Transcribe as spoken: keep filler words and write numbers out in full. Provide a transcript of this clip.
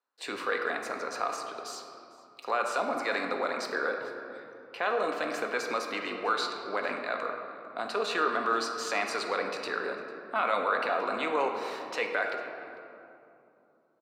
Too fragrant sends us hostages. Glad someone's getting in the wedding spirit. Catelyn thinks that this must be the worst wedding ever, until she remembers Sansa's wedding to Tyrion. Ah, oh, don't worry, Catelyn, you will take back the